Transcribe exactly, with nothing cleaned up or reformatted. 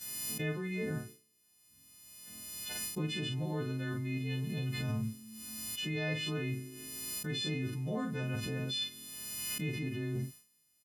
every year, which is more than their median income. So you actually receive more benefits if you do